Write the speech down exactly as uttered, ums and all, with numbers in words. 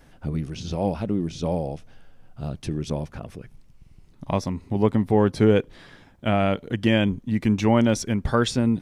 How we resolve? How do we resolve uh, to resolve conflict? Awesome. Well, looking forward to it. Uh, again, you can join us in person